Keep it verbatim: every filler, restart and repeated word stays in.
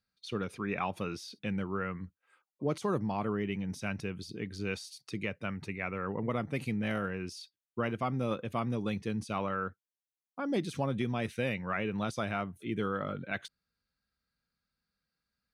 sort of three alphas in the room. What sort of moderating incentives exist to get them together? And what I'm thinking there is, right, if I'm the if I'm the LinkedIn seller, I may just want to do my thing, right? Unless I have either an X